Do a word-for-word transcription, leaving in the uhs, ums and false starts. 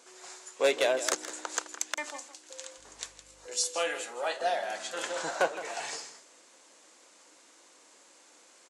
Wait, guys. Careful. There's spiders right there, actually. Look at it.